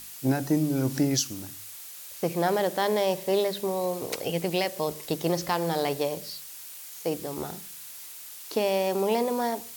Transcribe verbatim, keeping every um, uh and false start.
να την υλοποιήσουμε. Συχνά με ρωτάνε οι φίλες μου, γιατί βλέπω ότι και εκείνες κάνουν αλλαγές σύντομα. Και μου λένε, μα